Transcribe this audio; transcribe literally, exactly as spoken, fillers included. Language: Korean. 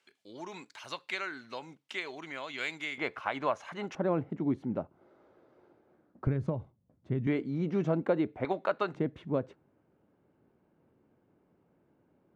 오름 다섯 개를 넘게 오르며 여행객에게 가이드와 사진 촬영을 해주고 있습니다. 그래서 제주에 이 주 전까지 백옥 같던 제 피부가